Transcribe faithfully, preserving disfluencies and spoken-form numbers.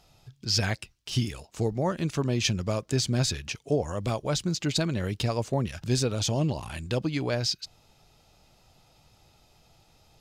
Zach Keel. For more information about this message or about Westminster Seminary, California, visit us online, W S